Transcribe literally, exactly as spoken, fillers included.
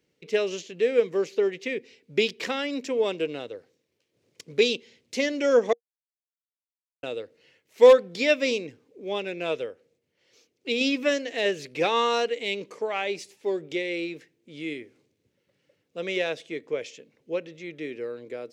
He tells us to do in verse thirty-two. Be kind to one another. Be tender-hearted to one another. Forgiving one another. Even as God in Christ forgave you. Let me ask you a question. What did you do to earn God's